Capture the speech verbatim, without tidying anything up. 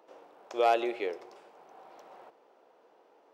value here.